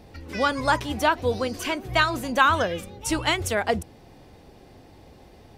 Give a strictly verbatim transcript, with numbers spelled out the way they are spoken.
One lucky duck will win ten thousand dollars. To enter a